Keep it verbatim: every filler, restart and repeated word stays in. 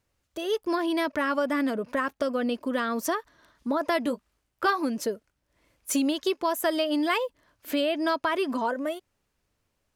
प्रत्येक महिना प्रावधानहरू प्राप्त गर्ने कुरा आउँछ, म त ढुक्क हुन्छु। छिमेकी पसलले यिनलाई फेड नपारी घरमै